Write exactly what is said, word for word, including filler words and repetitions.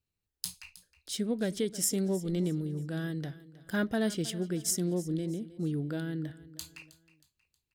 Kibuga ki ekisinga obunene mu Uganda? Kampala kye kibuga ekisinga obunene mu Uganda.